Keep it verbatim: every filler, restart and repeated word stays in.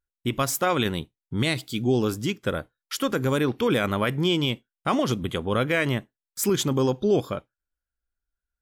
И поставленный, мягкий голос диктора что-то говорил то ли о наводнении, а может быть об урагане. Слышно было плохо.